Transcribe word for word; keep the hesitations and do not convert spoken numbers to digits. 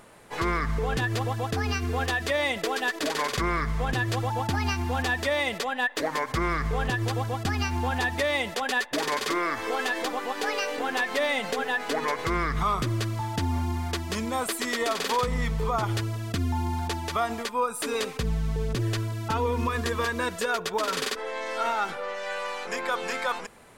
One again, one again, one again, one again, one again, one again, one again, one again, one again, one again. Huh? Ninasiya voipa, vandu vose, awe mwende vanadabwa. Ah, nikap nikap.